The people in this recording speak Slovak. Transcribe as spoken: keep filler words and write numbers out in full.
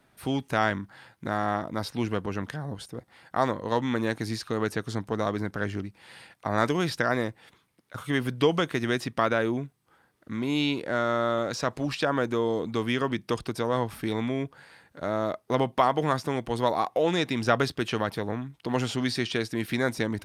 full time na, na službe v Božom kráľovstve. Áno, robíme nejaké ziskové veci, ako som povedal, aby sme prežili. Ale na druhej strane, ako keby v dobe, keď veci padajú, my uh, sa púšťame do, do výroby tohto celého filmu, uh, lebo Pán Boh nás tomu pozval a on je tým zabezpečovateľom. To možno súvisí ešte aj s tými financiami,